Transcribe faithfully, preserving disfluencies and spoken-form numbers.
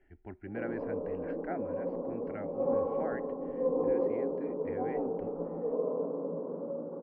eh, por primera vez ante las cámaras contra Owen Hart en el siguiente evento.